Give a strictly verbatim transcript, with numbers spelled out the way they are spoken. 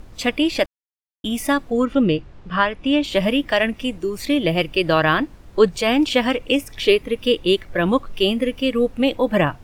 छठी शताब्दी ईसा पूर्व में भारतीय शहरीकरण की दूसरी लहर के दौरान उज्जैन शहर इस क्षेत्र के एक प्रमुख केंद्र के रूप में उभरा।